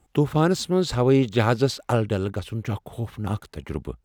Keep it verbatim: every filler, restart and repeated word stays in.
طوفانس منٛز ہوٲیی جہازس الہٕ ڈلہٕ گژھُن چُھ اکھ خوفناک تجربہٕ ۔